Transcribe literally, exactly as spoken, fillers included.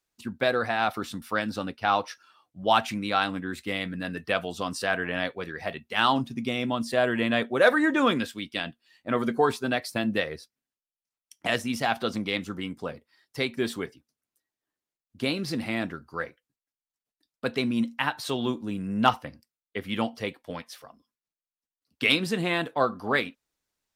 your better half or some friends on the couch watching the Islanders game and then the Devils on Saturday night, whether you're headed down to the game on Saturday night, whatever you're doing this weekend and over the course of the next ten days, as these half dozen games are being played, take this with you. Games in hand are great, but they mean absolutely nothing if you don't take points from them. Games in hand are great,